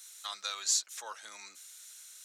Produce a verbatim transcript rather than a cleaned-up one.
on those for whom